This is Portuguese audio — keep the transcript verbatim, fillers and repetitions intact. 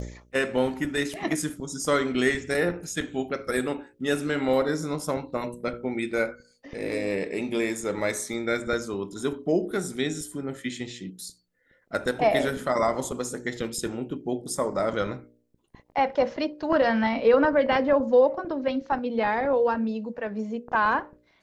É bom que deixe, porque se fosse só inglês, né, por ser pouco treino, minhas memórias não são tanto da comida é, inglesa, mas sim das, das outras. Eu poucas vezes fui no Fish and Chips, até porque já É, falavam sobre essa questão de ser muito pouco saudável, né? é porque é fritura, né? Eu, na verdade, eu vou quando vem familiar ou amigo para visitar.